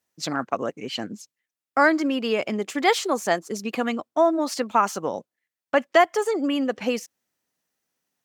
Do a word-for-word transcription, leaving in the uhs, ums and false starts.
consumer publications. Earned media in the traditional sense is becoming almost impossible, but that doesn't mean the pace